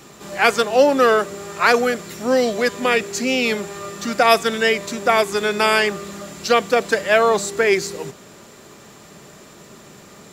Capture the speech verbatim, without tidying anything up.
As an owner, I went through with my team two thousand eight, two thousand nine, jumped up to aerospace,